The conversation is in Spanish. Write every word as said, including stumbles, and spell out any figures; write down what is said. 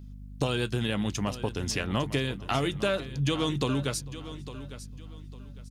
todavía tendría mucho más potencial, ¿no? Que ahorita yo veo un Toluca